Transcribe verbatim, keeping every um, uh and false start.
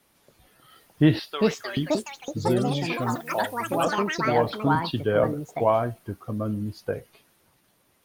Historically, the omission of "what" was considered quite a common mistake.